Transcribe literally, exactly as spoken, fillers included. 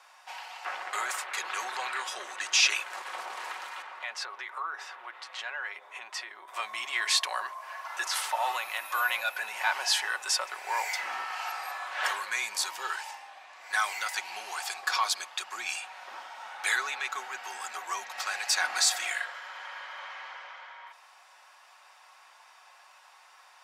Earth can no longer hold its shape. And so the Earth would degenerate into a meteor storm that's falling and burning up in the atmosphere of this other world. The remains of Earth, now nothing more than cosmic debris, barely make a ripple in the rogue planet's atmosphere.